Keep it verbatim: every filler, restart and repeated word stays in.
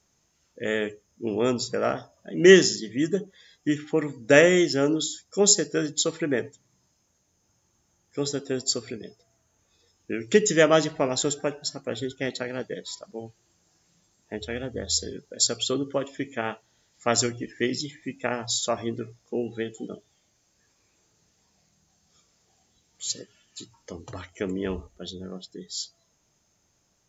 é, um ano, sei lá, meses de vida, e foram dez anos, com certeza, de sofrimento. Com certeza de sofrimento. Quem tiver mais informações pode passar para a gente, que a gente agradece, tá bom? A gente agradece. Essa pessoa não pode ficar, fazer o que fez e ficar sorrindo com o vento, não. Isso é de tombar caminhão para um negócio desse.